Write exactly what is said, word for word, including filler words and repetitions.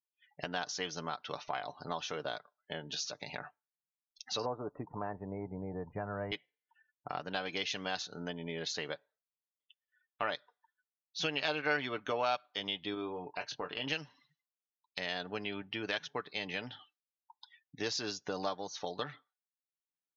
and that saves them out to a file. And I'll show you that in just a second here. So those are the two commands you need. You need to generate uh, the navigation mess, and then you need to save it. All right. So in your editor, you would go up and you do export engine. And when you do the export engine, this is the levels folder.